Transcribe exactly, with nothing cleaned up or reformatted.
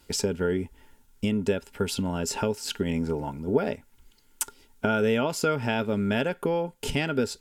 I said, very in-depth personalized health screenings along the way. Uh, they also have a medical cannabis